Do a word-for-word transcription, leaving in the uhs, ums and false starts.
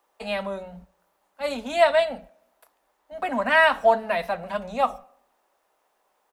ไงมึงไอ้เฮียแม่งมึงเป็นหัวหน้าคนไหนสัตว์มึงทำงี้กับ